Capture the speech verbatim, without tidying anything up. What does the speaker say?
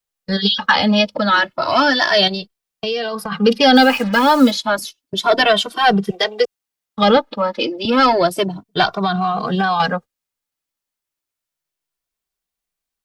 الحق ان هي تكون عارفة. اه لا يعني هي لو صاحبتي وانا بحبها مش هش... مش هقدر اشوفها بتتدبس غلط وهتأذيها واسيبها، لا طبعا هقول لها واعرفها.